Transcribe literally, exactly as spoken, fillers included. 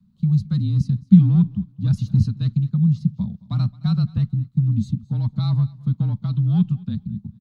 que uma experiência piloto de assistência técnica municipal. Para cada técnico que o município colocava, foi colocado um outro técnico.